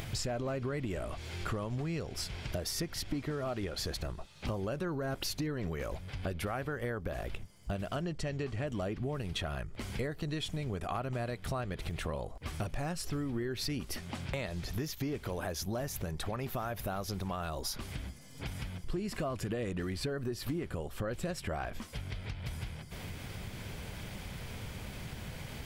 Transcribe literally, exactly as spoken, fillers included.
satellite radio, chrome wheels, a six-speaker audio system, a leather-wrapped steering wheel, a driver airbag, an unattended headlight warning chime, air conditioning with automatic climate control, a pass-through rear seat, and this vehicle has less than twenty-five thousand miles. Please call today to reserve this vehicle for a test drive.